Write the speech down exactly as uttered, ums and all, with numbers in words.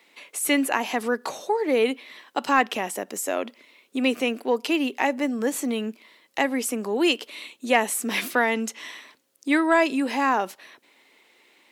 since I have recorded a podcast episode. You may think, well, Katie, I've been listening every single week. Yes, my friend, you're right, you have.